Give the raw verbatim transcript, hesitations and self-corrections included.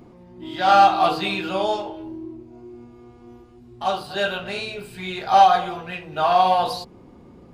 या अजीजो अज़्ज़िरनी फी आयुनिन नास,